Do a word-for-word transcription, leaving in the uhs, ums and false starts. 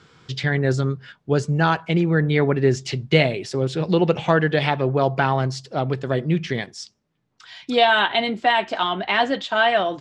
vegetarianism was not anywhere near what it is today. So it was a little bit harder to have a well-balanced uh, with the right nutrients. Yeah. And in fact, um, as a child,